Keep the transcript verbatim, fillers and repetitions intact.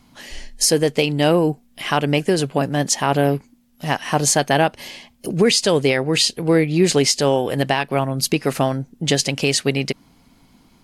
so that they know how to make those appointments, how to how to set that up. We're still there. We're we're usually still in the background on speakerphone just in case we need to